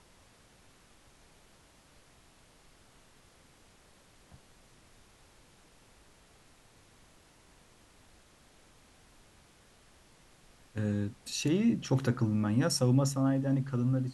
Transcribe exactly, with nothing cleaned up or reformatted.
Ee, şeyi çok takıldım ben ya. Savunma sanayide hani kadınlar